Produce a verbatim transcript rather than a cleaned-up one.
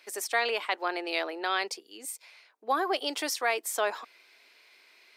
because Australia had one in the early nineties. Why were interest rates so high?